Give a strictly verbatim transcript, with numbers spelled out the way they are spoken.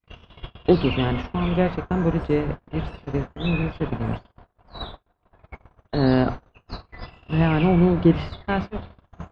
odur yani. Şu an gerçekten böyle C bir seviyesinde İngilizce biliyoruz. Ee, yani onu geliştirirse